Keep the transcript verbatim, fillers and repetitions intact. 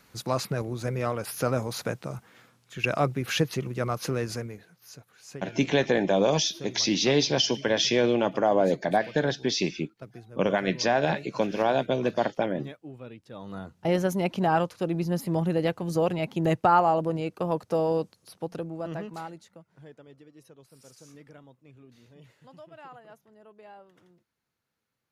z vlastného územia, ale z celého sveta. Čiže ak by všetci ľudia na celej Zemi... Article trenta-dos exigeix la superació d'una prova de caràcter específic, organitzada i controlada pel departament. A je zase nejaký národ, ktorý by sme si mohli dať ako vzor, nejaký Nepál alebo niekoho, kto spotrebúva mm-hmm. tak máličko? Hej, tam je deväťdesiatosem percent negramotných ľudí. Hej. No dobré, ale aspoň nerobia...